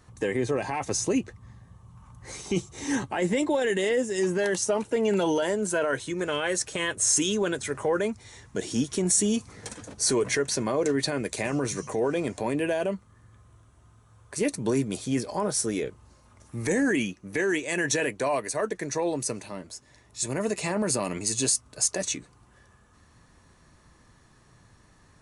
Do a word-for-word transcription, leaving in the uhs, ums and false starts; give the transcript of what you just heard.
there. He was sort of half asleep. I think what it is, is there's something in the lens that our human eyes can't see when it's recording, but he can see, so it trips him out every time the camera's recording and pointed at him. Because you have to believe me, he is honestly a very, very energetic dog. It's hard to control him sometimes. Just whenever the camera's on him, he's just a statue.